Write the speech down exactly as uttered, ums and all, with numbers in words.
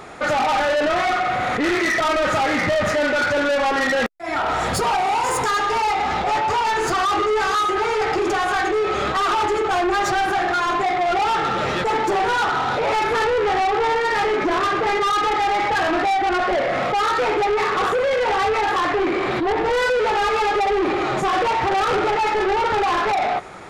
ये लोग इनकी तानाशाही देश के अंदर चलने वाली नहीं।